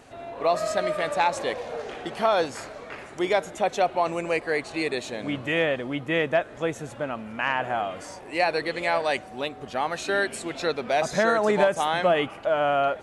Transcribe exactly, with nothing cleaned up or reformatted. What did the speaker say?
but also semi-fantastic, because we got to touch up on Wind Waker H D Edition. We did, we did. That place has been a madhouse. Yeah, they're giving out like Link pajama shirts, which are the best Apparently shirts of all time. Apparently that's like uh,